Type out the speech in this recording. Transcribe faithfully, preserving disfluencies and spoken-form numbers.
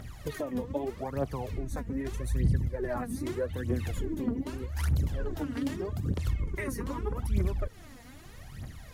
Quest'anno ho guardato un sacco di recensioni di Galeazzi, di altra gente su YouTube, quindi ero convinto. E il secondo motivo per